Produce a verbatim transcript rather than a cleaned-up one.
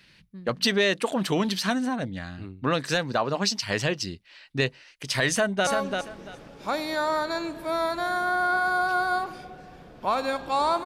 음. 옆집에 조금 좋은 집 사는 사람이야. 음. 물론 그 사람이 나보다 훨씬 잘 살지. 근데 그 잘 산다 산다.